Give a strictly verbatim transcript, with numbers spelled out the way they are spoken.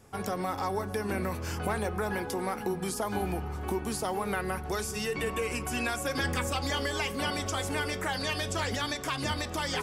Antama awode me no wan e brem ntoma obusa momo kobusa wonana boy see ye de de itina say me kasa me me life me me choice me me crime me me joy me me come me me toy